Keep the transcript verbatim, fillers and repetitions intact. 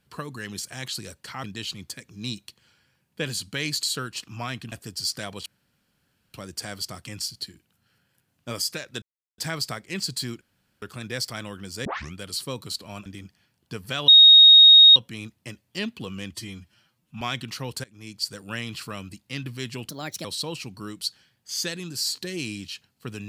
programming is actually a conditioning technique that is based search mind methods established by the Tavistock Institute. Now, the, the Tavistock Institute, a clandestine organization that is focused on developing and implementing mind control techniques that range from the individual to large-scale social groups, setting the stage for the